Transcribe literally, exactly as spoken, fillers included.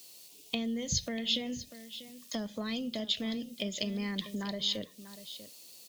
In this version, the Flying Dutchman is a man, not a ship.